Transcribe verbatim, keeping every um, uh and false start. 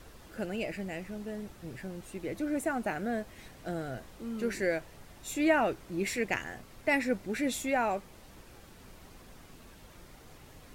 可能也是男生跟女生的区别，就是像咱们呃、嗯、就是需要仪式感，但是不是需要